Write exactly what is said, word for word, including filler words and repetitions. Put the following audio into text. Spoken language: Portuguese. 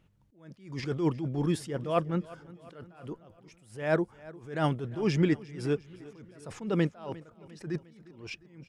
O antigo jogador do Borussia Dortmund, contratado a custo zero no verão de dois mil e treze, foi peça fundamental para a conquista de títulos em um